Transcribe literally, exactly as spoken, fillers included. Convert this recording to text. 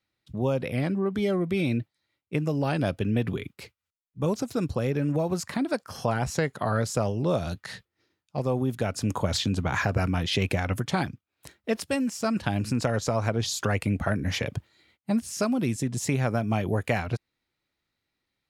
Wood and Rubia Rubin in the lineup in midweek. Both of them played in what was kind of a classic R S L look, although we've got some questions about how that might shake out over time. It's been some time since R S L had a striking partnership, and it's somewhat easy to see how that might work out.